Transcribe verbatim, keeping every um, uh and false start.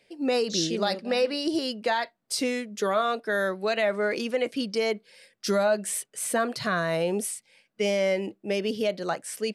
maybe. She like maybe he got too drunk or whatever. Even if he did drugs sometimes, then maybe he had to like sleep